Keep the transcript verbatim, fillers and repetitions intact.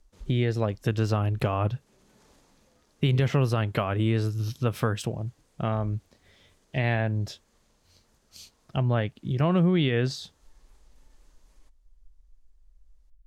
He is like the design god. The industrial design god. He is the first one. Um, and I'm like, you don't know who he is.